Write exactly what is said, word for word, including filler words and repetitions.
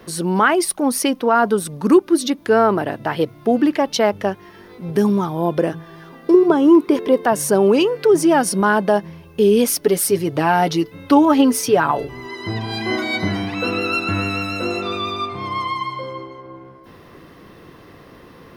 Os mais conceituados grupos de câmara da República Tcheca dão à obra uma interpretação entusiasmada e expressividade torrencial.